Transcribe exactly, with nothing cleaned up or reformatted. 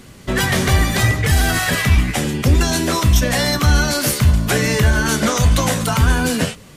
Una noche más, verano total.